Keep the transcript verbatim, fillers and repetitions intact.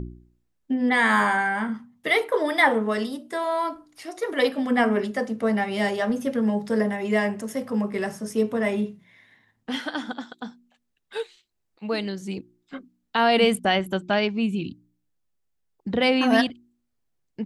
Nah, pero es como un arbolito. Yo siempre lo vi como un arbolito tipo de Navidad y a mí siempre me gustó la Navidad, entonces como que la asocié por ahí. Bueno, sí. A ver, esta, esta está difícil. A ver. Revivir